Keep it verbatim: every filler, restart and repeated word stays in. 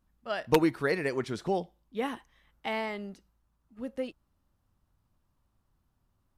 But but we created it, which was cool. Yeah. And with the